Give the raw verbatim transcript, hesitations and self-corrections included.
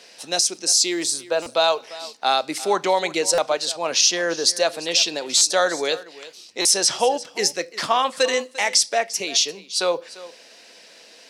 And that's what this series has been about. Uh, before Dorman gets up, I just want to share this definition that we started with. It says, hope is the confident expectation. So